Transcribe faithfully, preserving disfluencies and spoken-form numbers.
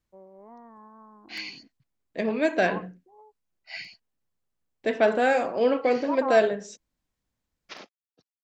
Es un metal. Te faltan unos cuantos Bueno, metales.